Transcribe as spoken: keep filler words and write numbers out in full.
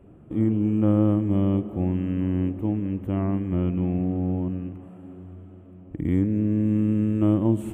إلا ما كنتم تعملون إن